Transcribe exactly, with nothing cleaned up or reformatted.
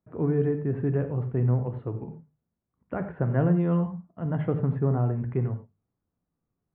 Ověřit, jestli jde o stejnou osobu. Tak jsem nelenil a našel jsem si ho na LinkedInu.